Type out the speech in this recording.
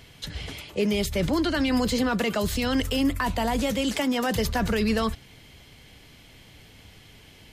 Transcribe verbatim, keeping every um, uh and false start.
En este punto también muchísima precaución. En Atalaya del Cañabat está prohibido